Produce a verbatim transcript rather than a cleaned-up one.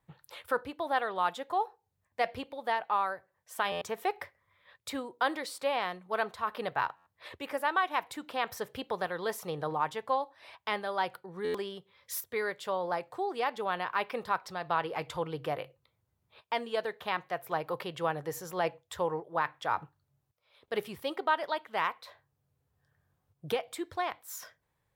for people that are logical, that people that are scientific, to understand what I'm talking about. Because I might have two camps of people that are listening, the logical and the like really spiritual, like, cool, yeah, Joanna, I can talk to my body. I totally get it. And the other camp that's like, okay, Joanna, this is like total whack job. But if you think about it like that, get two plants